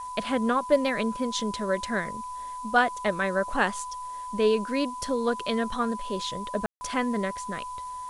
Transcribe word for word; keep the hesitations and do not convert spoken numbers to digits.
It had not been their intention to return, but, at my request, they agreed to look in upon the patient about ten the next night.